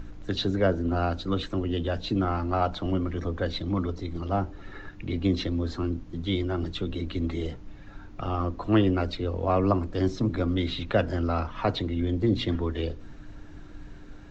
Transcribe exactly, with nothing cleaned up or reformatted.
这其实个人啊，这老是我也家去那啊，从我们这头个项目落地个啦，给跟项目上一那个就给跟的啊，空业那就我浪但是个没时间的啦，还整个原定项目的。